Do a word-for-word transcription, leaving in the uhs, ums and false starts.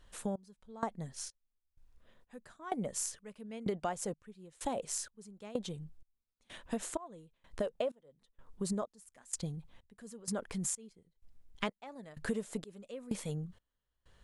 forms of politeness. Her kindness, recommended by so pretty a face, was engaging. Her folly, though evident, was not disgusting, because it was not conceited, and Elinor could have forgiven everything